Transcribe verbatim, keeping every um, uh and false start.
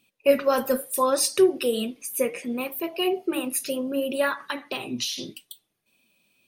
It was the first to gain significant mainstream media attention.